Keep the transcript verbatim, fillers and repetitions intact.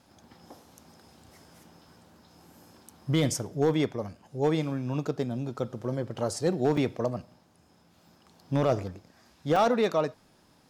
B answer ஓவிய புலவன். ஓவிய நூலின் நுணுக்கத்தை நன்கு கற்று புலமை பெற்ற ஆசிரியர் ஓவிய புலவன். நூறாவது கேள்வி. யாருடைய கால